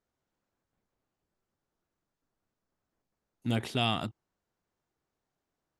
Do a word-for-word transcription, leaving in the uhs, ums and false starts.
Na klar,